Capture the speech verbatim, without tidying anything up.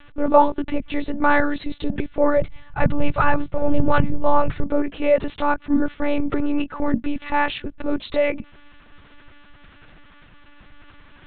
But of all the picture's admirers who stood before it, I believe I was the only one who longed for Boadicea to stalk from her frame, bringing me corned beef hash with poached egg.